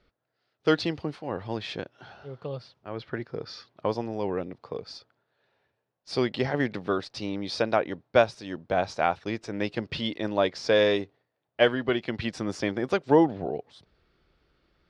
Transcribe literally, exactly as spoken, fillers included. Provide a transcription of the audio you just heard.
thirteen point four. Holy shit. You were close. I was pretty close. I was on the lower end of close. So like, you have your diverse team. You send out your best of your best athletes, and they compete in, like, say, everybody competes in the same thing. It's like Road Rules.